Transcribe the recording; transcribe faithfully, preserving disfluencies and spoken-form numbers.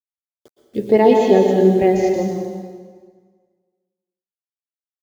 Gli operai si alzano presto.